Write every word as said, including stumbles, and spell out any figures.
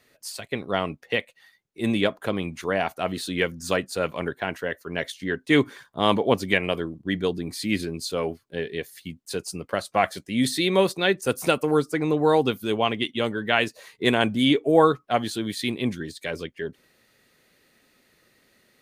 second round pick in the upcoming draft. Obviously, you have Zaitsev under contract for next year too. Um, but once again, another rebuilding season. So if he sits in the press box at the U C most nights, that's not the worst thing in the world if they want to get younger guys in on D. Or obviously, we've seen injuries, guys like Jared.